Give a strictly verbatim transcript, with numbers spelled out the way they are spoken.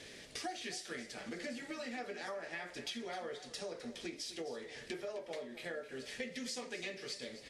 Precious screen time, because you really have an hour and a half to two hours to tell a complete story, develop all your characters, and do something interesting.